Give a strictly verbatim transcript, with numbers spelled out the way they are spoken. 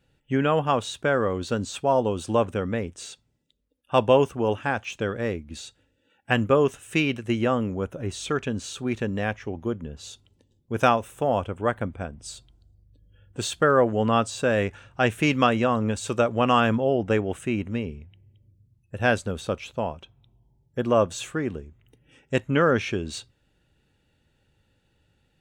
You know how sparrows and swallows love their mates, how both will hatch their eggs, and both feed the young with a certain sweet and natural goodness, without thought of recompense. The sparrow will not say, I feed my young so that when I am old they will feed me. It has no such thought. It loves freely. It nourishes